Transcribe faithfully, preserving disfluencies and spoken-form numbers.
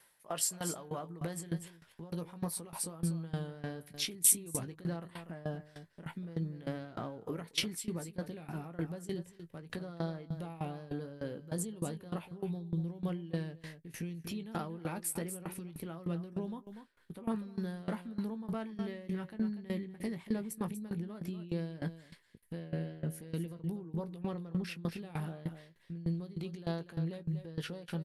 في ارسنال او قبله بازل، وبرضه محمد صلاح سواء في تشيلسي وبعد كده راح راح من او راح تشيلسي وبعد كده طلع اعاره البازل، وبعد كده اتباع بازل وبعد كده راح روما، ومن روما لفيورنتينا او العكس تقريبا، راح فيورنتينا اول بعدين روما، وطبعا راح من روما بقى المكان المكان الحلو بيسمع فيه المجد دلوقتي في ليفربول. وبرضه عمر مرموش لما طلع من وادي دجله كان لعب شويه، كان